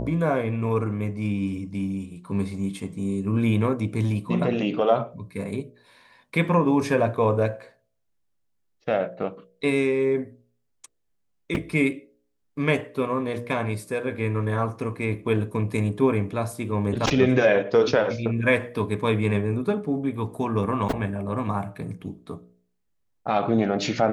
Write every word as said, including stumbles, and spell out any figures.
Bobina enorme di, di, come si dice, di rullino, di Di pellicola, pellicola? ok? Che produce la Kodak Certo. e, e che mettono nel canister, che non è altro che quel contenitore in plastica o Il metallo, cilindretto, il certo. cilindretto che poi viene venduto al pubblico con il loro nome, la loro marca e il tutto. Ah, quindi non ci fanno